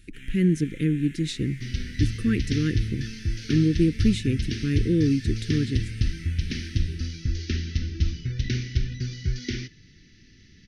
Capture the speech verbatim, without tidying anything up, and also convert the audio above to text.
Pens of erudition is quite delightful and will be appreciated by all Egyptologists.